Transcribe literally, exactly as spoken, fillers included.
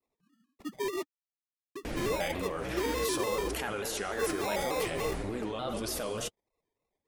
Bangor, so catalyst geography, like, okay, we love this fellowship.